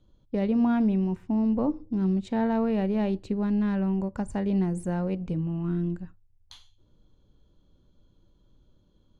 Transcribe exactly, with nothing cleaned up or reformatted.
Yali mwami mufumbo nga mukyala we yali ayitibwa Nnaalongo Kasalina Zaawedde Muwanga.